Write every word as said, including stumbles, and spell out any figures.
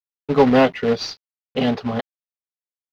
single mattress and my